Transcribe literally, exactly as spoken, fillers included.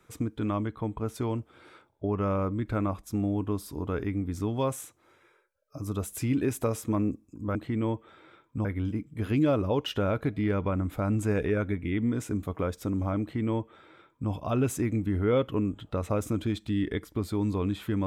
mit Dynamikkompression oder Mitternachtsmodus oder irgendwie sowas. Also das Ziel ist, dass man beim Kino noch bei geringer Lautstärke, die ja bei einem Fernseher eher gegeben ist im Vergleich zu einem Heimkino, noch alles irgendwie hört. Und das heißt natürlich, die Explosion soll nicht viermal